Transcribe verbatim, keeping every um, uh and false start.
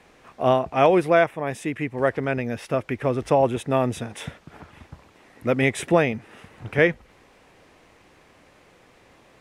Uh, I always laugh when I see people recommending this stuff because it's all just nonsense. Let me explain, okay?